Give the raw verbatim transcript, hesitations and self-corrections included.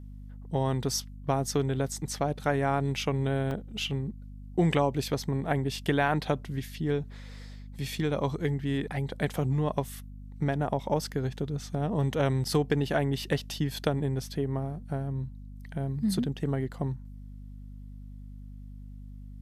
Und das war so in den letzten zwei, drei Jahren schon, äh, schon unglaublich, was man eigentlich gelernt hat, wie viel, wie viel da auch irgendwie einfach nur auf Männer auch ausgerichtet ist. Ja? Und ähm, so bin ich eigentlich echt tief dann in das Thema, ähm, ähm, mhm. zu dem Thema gekommen.